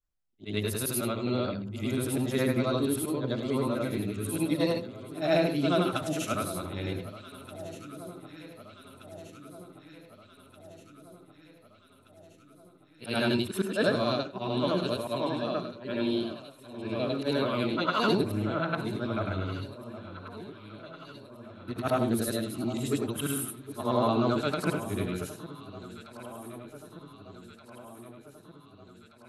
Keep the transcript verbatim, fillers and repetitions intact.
İletişim sanatını biliyorsun, içeri alıyorsun, yapıyorlar, biliyorsun, bir de ilan atmış aslında. Yani yani Türkçe var, Almanca var, falan var. Yani bunlar benim ayağım aynı bunlar. Bir tane mesela yüz dokuz ama Almanca kaç veriyor?